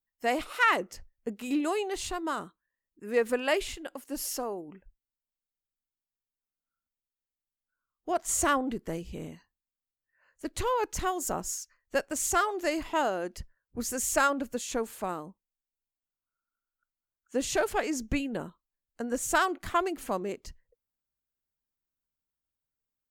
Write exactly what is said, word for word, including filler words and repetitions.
They had a Gilui Neshama, the revelation of the soul. What sound did they hear? The Torah tells us that the sound they heard was the sound of the shofar. The shofar is Bina, and the sound coming from it